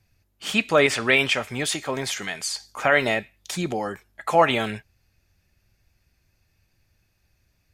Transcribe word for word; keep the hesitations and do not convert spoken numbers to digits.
He plays a range of musical instruments: clarinet, keyboard, accordion.